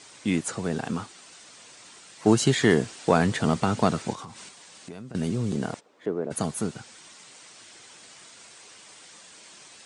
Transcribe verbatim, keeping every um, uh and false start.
预测未来吗？伏羲氏完成了八卦的符号，原本的用意呢是为了造字的。